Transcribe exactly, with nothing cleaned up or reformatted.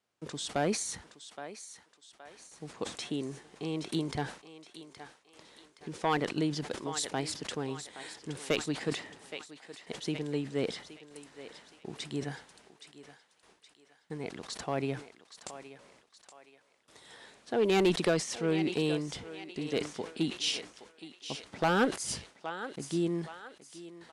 space, space, space. We'll put ten and enter, and enter. You can find it leaves a bit more space between. And in fact, we could, perhaps even leave that altogether, and that looks tidier. So we now need to go through and do that for each of the plants. Again,